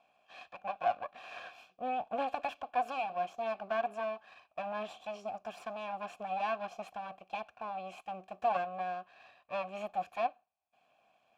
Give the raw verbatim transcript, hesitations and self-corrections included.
tak naprawdę. No i to też pokazuje właśnie, jak bardzo mężczyźni utożsamiają własne ja właśnie z tą etykietką i z tym tytułem na wizytówce.